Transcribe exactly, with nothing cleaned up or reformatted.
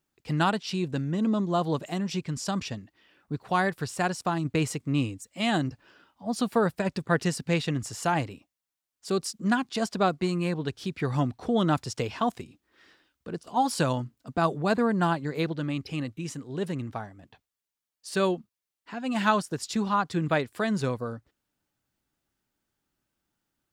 cannot achieve the minimum level of energy consumption required for satisfying basic needs and also for effective participation in society. So it's not just about being able to keep your home cool enough to stay healthy, but it's also about whether or not you're able to maintain a decent living environment. So, having a house that's too hot to invite friends over